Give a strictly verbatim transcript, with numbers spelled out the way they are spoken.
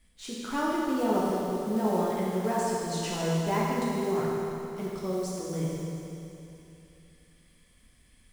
She crowded the elephant with Noah and the rest of his charge back into the ark and closed the lid.